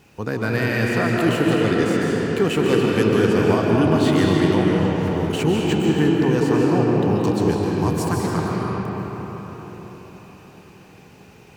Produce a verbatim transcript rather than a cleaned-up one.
お題だね。さあ今日紹介係です。今日紹介する弁当屋さんはうるま市へのびの松竹弁当屋さんのとんかつ弁当松茸かな。